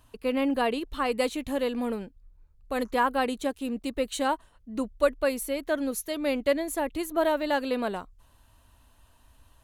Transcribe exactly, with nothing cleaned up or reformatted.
Second hand गाडी फायद्याची ठरेल म्हणून, पण त्या गाडीच्या किंमतीपेक्षा दुप्पट पैसे तर नुसते मेंटेनन्ससाठीच भरावे लागले मला.